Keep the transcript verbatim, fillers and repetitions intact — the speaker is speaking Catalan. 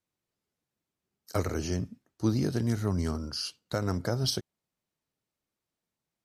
El regent podia tenir reunions tant amb cada secció